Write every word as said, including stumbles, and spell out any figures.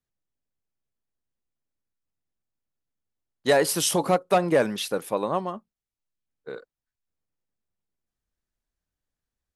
Ya işte sokaktan gelmişler falan ama e,